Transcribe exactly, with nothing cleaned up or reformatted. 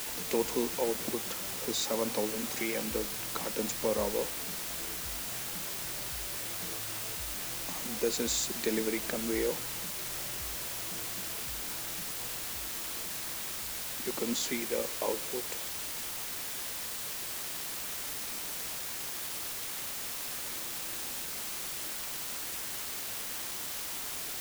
The total output is seven thousand three hundred cartons per hour. This is delivery conveyor. You can see the output.